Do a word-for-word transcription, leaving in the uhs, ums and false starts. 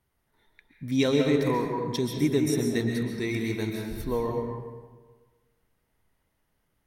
The elevator just didn't send them to the eleventh floor.